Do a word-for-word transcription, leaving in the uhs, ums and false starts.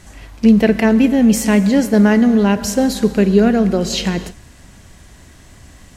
L'intercanvi de missatges demana un lapse superior al dels xats.